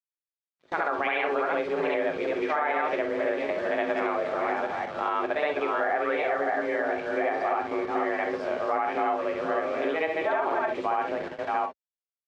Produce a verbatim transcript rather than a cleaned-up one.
kind of random, like we we try out everybody, and then always um, but thank you for every every every year you guys watching your episode, watching all the way through. And if you don't watch, you watch, like, you know.